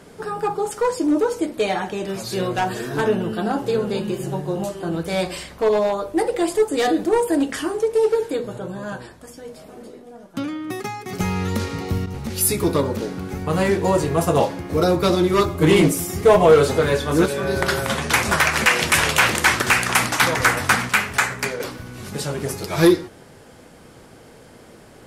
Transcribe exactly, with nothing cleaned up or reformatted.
感覚を少し戻してってあげる必要があるのかなって読んでいてすごく思ったので、こう何か一つやる動作に感じていくっていうことが私は一番重要なのかな。翡翠小太郎とまなゆ王子正人、笑う角にはグリーンズ。今日もよろしくお願いします。よろしくお願いします。スペシャルゲストが、はい、